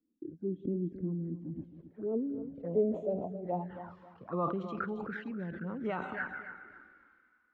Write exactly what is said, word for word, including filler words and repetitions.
so schnell wie es kam, kam ging es dann auch wieder. Aber richtig hochgefiebert, ne? Ja.